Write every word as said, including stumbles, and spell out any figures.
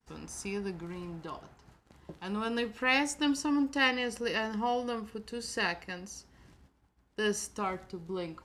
Don't see the green dot. And when I press them simultaneously and hold them for two seconds, they start to blink